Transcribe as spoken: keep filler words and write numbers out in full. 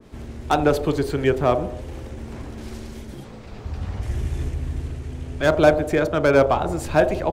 anders positioniert haben. Er bleibt jetzt hier erstmal bei der Basis, halte ich auch